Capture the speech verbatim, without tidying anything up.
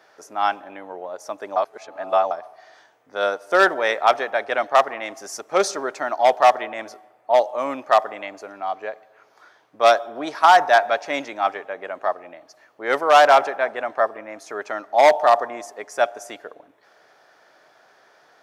It's non-enumerable. It's something like in thy life. The third way, object.getOwnPropertyNames, is supposed to return all property names, all owned property names in an object. But we hide that by changing object.getOwnPropertyNames. We override object.getOwnPropertyNames to return all properties except the secret one.